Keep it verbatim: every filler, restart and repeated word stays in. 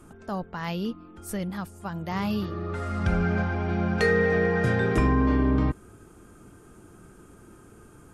ต่อไปเชิญรับฟังได้